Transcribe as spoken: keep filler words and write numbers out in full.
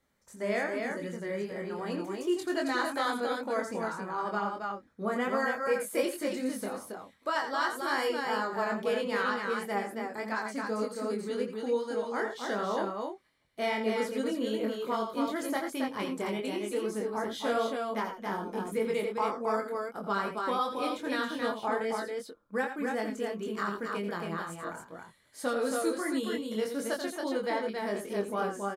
It's there because it is very annoying to teach with a mask on, but of course, you know, I'm all about whenever it's safe to do so. But last night, uh, what I'm getting at is that I got to go to a really cool little art show. And it was really neat. It was called Intersecting Identities. It was an art show that um, exhibited artwork by twelve international artists representing the African diaspora. So it was super neat. This was such a cool event because it was